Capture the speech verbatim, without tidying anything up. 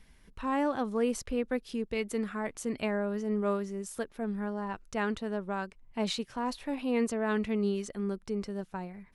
A pile of lace paper cupids and hearts and arrows and roses slipped from her lap down to the rug as she clasped her hands around her knees and looked into the fire.